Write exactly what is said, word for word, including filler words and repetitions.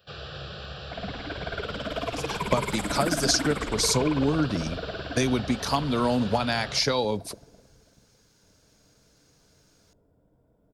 But because the script was so wordy, they would become their own one-act show of